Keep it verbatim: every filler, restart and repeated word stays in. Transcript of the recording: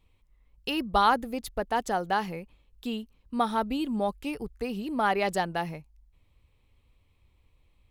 ਇਹ ਬਾਅਦ ਵਿੱਚ ਪਤਾ ਚੱਲਦਾ ਹੈ ਕੀ ਮਹਾਬੀਰ ਮੌਕੇ ਉੱਤੇ ਹੀ ਮਾਰਿਆ ਜਾਂਦਾ ਹੈ।